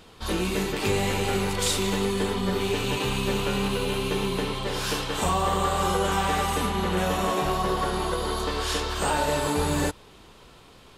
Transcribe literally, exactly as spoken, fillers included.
You gave to me all I know. I will